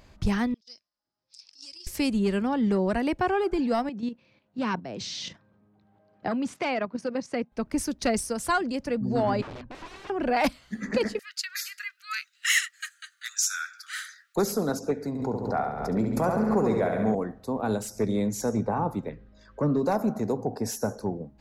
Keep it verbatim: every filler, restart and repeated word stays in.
piange. Gli riferirono allora le parole degli uomini di Jabesh. È un mistero questo versetto. Che è successo? Saul dietro ai buoi. Un re che ci faceva dietro ai buoi. Esatto. Questo è un aspetto importante. Mi fa ricollegare molto all'esperienza di Davide. Quando Davide, dopo che è stato